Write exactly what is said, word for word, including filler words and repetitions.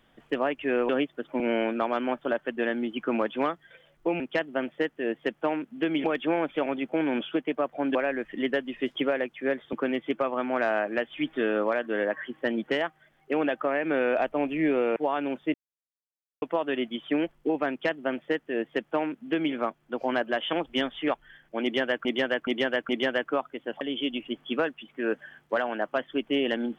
C'est vrai que le risque, parce qu'on normalement sur la fête de la musique au mois de juin, au vingt-quatre vingt-sept septembre deux mille. Au mois de juin, on s'est rendu compte, on ne souhaitait pas prendre voilà, le, les dates du festival actuel, on ne connaissait pas vraiment la, la suite euh, voilà, de la crise sanitaire. Et on a quand même euh, attendu euh, pour annoncer le report de l'édition au vingt-quatre vingt-sept septembre deux mille vingt. Donc on a de la chance, bien sûr. On est bien d'accord, bien d'accord, bien d'accord, bien d'accord que ça sera léger du festival, puisque voilà, on n'a pas souhaité, la